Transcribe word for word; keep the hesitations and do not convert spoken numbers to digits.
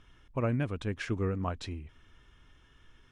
But I never take sugar in my tea.